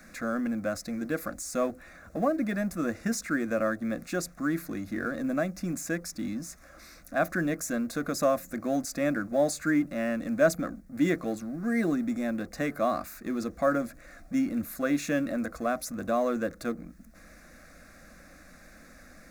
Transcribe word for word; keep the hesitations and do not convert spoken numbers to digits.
term and investing the difference. So I wanted to get into the history of that argument just briefly here. In the nineteen sixties, after Nixon took us off the gold standard, Wall Street and investment vehicles really began to take off. It was a part of the inflation and the collapse of the dollar that took